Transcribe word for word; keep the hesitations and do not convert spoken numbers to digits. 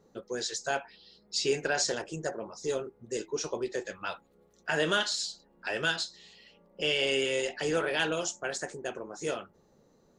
no puedes estar si entras en la quinta promoción del curso Conviértete en Mago. Además, además eh, hay dos regalos para esta quinta promoción.